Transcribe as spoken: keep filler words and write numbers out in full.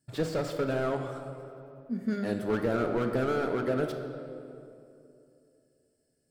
just us for now, mm-hmm. and we're gonna we're gonna we're gonna